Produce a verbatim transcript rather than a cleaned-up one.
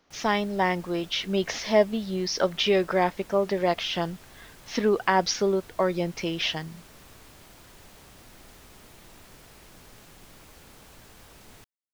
Sign language makes heavy use of geographical direction through absolute orientation.